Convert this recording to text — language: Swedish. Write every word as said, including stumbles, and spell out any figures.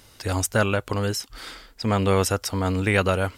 till hans ställe på något vis. Som ändå har sett som en ledare